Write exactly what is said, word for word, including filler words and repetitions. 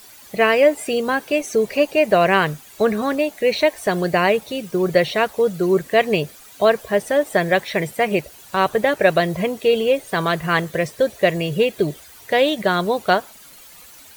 रायलसीमा के सूखे के दौरान, उन्होंने कृषक समुदाय की दुर्दशा को दूर करने और फसल संरक्षण सहित आपदा प्रबंधन के लिए समाधान प्रस्तुत करने हेतु कई गाँवों का